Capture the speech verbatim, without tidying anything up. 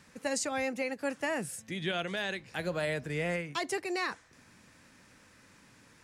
With that show, I am Dana Cortez. D J Automatic. I go by Anthony A. I took a nap.